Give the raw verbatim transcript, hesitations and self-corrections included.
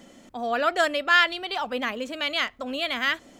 โอ้โหแล้วเดินในบ้านนี่ไม่ได้ออกไปไหนเลยใช่ไหมเนี่ยตรงนี้นะฮะ